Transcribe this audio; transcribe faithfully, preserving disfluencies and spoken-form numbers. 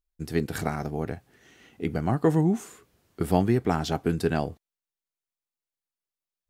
vijfentwintig graden worden. Ik ben Marco Verhoef van Weerplaza punt n l.